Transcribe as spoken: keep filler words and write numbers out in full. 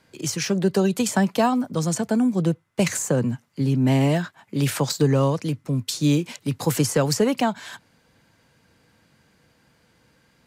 Et ce choc d'autorité, il s'incarne dans un certain nombre de personnes. Les maires, les forces de l'ordre, les pompiers, les professeurs. Vous savez qu'un